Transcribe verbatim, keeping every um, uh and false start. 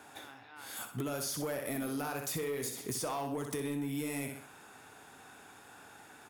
Blood, sweat, and a lot of tears. It's all worth it in the end.